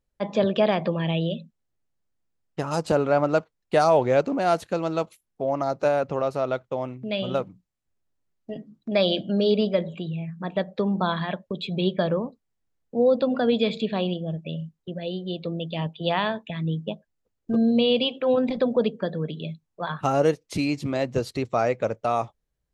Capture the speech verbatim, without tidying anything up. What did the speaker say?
आज चल क्या रहा है तुम्हारा ये? क्या चल रहा है मतलब? क्या हो गया है तुम्हें आजकल? मतलब फोन आता है थोड़ा सा अलग टोन नहीं। मतलब। न- नहीं, मेरी गलती है। मतलब तुम बाहर कुछ भी करो, वो तुम कभी जस्टिफाई नहीं करते कि भाई ये तुमने क्या किया, क्या नहीं किया। तो मेरी टोन से तुमको दिक्कत हो रही है? वाह। हर चीज मैं जस्टिफाई करता